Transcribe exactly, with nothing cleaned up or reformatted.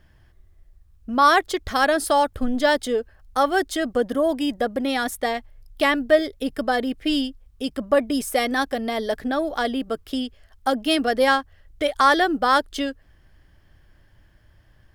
मार्च ठारां सौ ठुं'जा च अवध च बद्रोह गी दब्बने आस्तै कैंपबेल इक बारी फ्ही इक बड्डी सैना कन्नै लखनऊ आह्‌ली बक्खी अग्गें बधेआ ते आलमबाग च